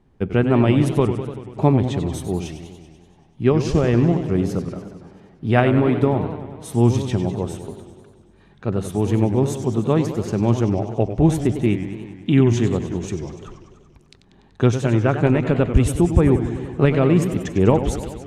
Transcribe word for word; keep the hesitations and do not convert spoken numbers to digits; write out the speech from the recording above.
Pred nama je izbor kome ćemo služiti. Jošua je mudro izabrao. Ja i moj dom služit ćemo Gospodu. Kada služimo Gospodu, doista se možemo opustiti i uživati u životu. Kršćani dakle nekada pristupaju legalistički, ropski.